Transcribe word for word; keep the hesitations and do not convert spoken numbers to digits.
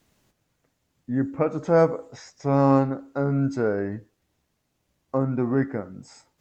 You positive stern energy on the weekends.